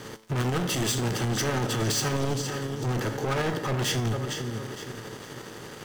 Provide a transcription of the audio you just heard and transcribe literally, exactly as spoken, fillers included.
not use Metal Gelato Sunny with acquired publishing.